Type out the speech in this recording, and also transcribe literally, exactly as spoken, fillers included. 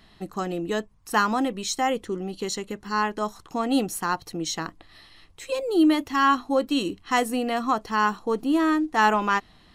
میکنیم یا زمان بیشتری طول میکشه که پرداخت کنیم ثبت میشن. توی نیمه تعهدی هزینه ها تعهدی ان، درآمد